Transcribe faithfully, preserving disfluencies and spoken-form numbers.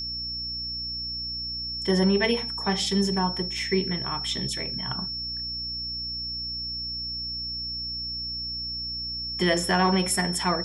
Does anybody have questions about the treatment options right now? Does that all make sense how we're